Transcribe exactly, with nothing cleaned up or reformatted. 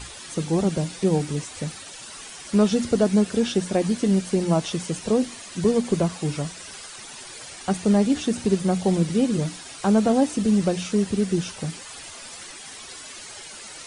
города и области. Но жить под одной крышей с родительницей и младшей сестрой было куда хуже. Остановившись перед знакомой дверью, она дала себе небольшую передышку.